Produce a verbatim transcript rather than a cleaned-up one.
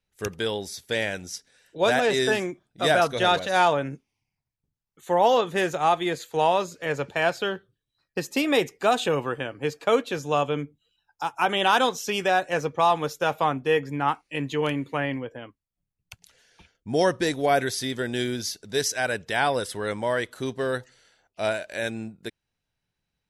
for Bills fans. One that last is, thing yes, about Josh ahead, Allen. For all of his obvious flaws as a passer, his teammates gush over him. His coaches love him. I, I mean, I don't see that as a problem with Stephon Diggs not enjoying playing with him. More big wide receiver news. This out of Dallas, where Amari Cooper uh, and the